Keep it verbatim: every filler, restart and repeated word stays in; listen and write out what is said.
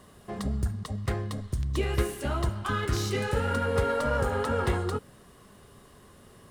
You're so unsure.